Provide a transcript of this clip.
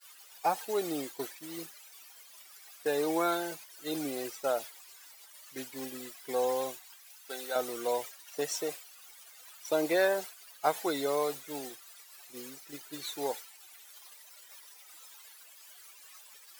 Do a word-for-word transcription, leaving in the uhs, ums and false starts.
Afueni Kofi Taiwan Emiesa Bijuli Klo Penyalulo Sese Sange Afueyo Ju Li Plikli Suo